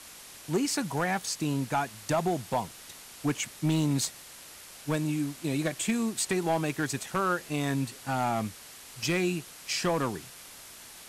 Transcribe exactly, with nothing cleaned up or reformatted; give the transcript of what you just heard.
Lisa Grafstein got double bunked, which means when you, you know, you got two state lawmakers, it's her and um, Jay Chaudhary.